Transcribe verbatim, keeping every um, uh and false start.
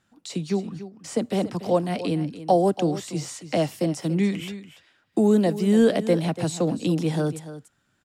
til jul, simpelthen på grund af en overdosis af fentanyl, uden at vide, at den her person egentlig havde